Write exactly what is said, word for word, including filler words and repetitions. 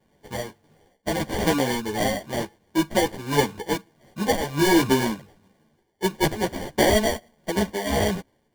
right? And it's similar to that. Like, it takes real, it, you gotta really believe it. If you expand it, everything